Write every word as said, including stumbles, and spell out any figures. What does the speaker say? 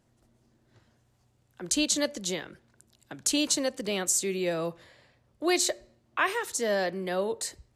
I'm teaching at the gym. I'm teaching at the dance studio, which I have to note,